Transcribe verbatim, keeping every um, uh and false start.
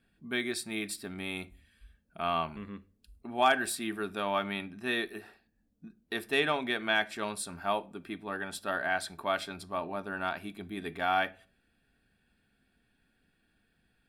biggest needs to me. Um, mm-hmm. Wide receiver, though, I mean, they if they don't get Mac Jones some help, the people are going to start asking questions about whether or not he can be the guy.